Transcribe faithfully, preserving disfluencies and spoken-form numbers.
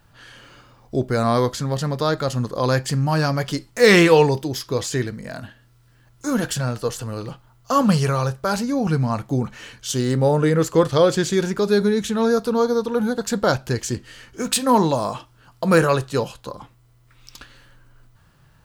Upean Aivoksen vasemmat aikaansuunnat Aleksi Majamäki ei ollut uskoa silmiään. yhdeksäntoista minuutilla amiraalit pääsi juhlimaan, kun Simon Linus Korthalsi siirsi kotijoukon yksin oli ottanut aikataulun hyökkäyksen päätteeksi. Yksi nollaa. Amiraalit johtaa.